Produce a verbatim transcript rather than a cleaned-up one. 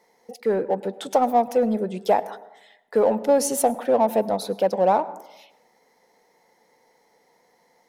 qu'on peut tout inventer au niveau du cadre, qu'on peut aussi s'inclure en fait dans ce cadre-là.